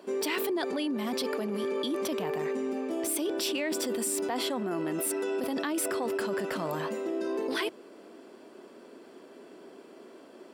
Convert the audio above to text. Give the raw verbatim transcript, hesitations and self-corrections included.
definitely magic when we eat together. Say cheers to the special moments with an ice-cold Coca-Cola. Life